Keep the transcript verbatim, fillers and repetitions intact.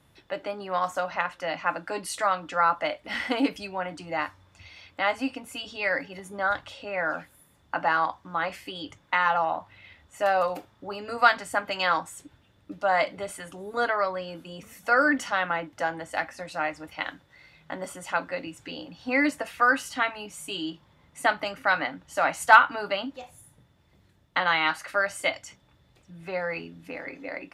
but then you also have to have a good strong drop it if you want to do that. Now, as you can see here, he does not care about my feet at all. So we move on to something else, but this is literally the third time I've done this exercise with him, and this is how good he's being. Here's the first time you see something from him. So I stop moving, yes, and I ask for a sit. Very, very, very good.